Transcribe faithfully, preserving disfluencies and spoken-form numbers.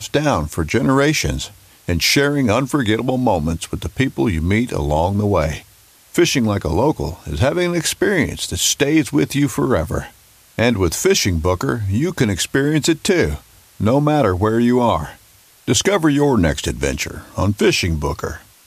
down for generations and sharing unforgettable moments with the people you meet along the way. Fishing like a local is having an experience that stays with you forever. And with Fishing Booker, you can experience it too, no matter where you are. Discover your next adventure on Fishing Booker.